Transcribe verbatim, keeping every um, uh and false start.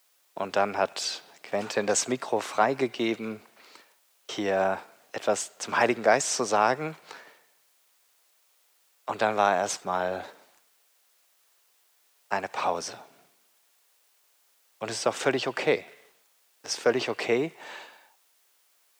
Und dann hat Quentin das Mikro freigegeben, hier etwas zum Heiligen Geist zu sagen. Und dann war erstmal eine Pause. Und es ist auch völlig okay. Es ist völlig okay.